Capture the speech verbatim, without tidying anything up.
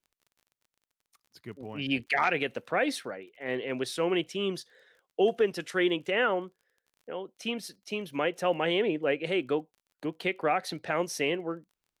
That's a good point. You got to get the price right. And and with so many teams open to trading down, you know, teams teams might tell Miami, like, hey, go go kick rocks and pound sand. We're